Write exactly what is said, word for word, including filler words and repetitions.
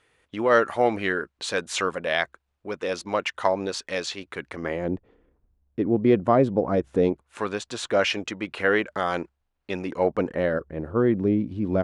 "You are at home here," said Servadac, with as much calmness as he could command. "It will be advisable, I think, for this discussion to be carried on in the open air," and hurriedly he left